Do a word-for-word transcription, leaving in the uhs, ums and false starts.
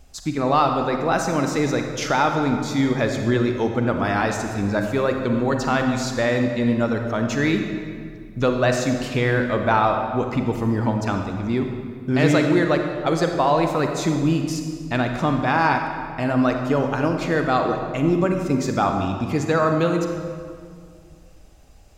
speaking a lot, but like the last thing I want to say is like traveling too has really opened up my eyes to things. I feel like the more time you spend in another country, the less you care about what people from your hometown think of you. Mm-hmm. And it's like weird, like I was at Bali for like two weeks and I come back and I'm like, yo, I don't care about what anybody thinks about me because there are millions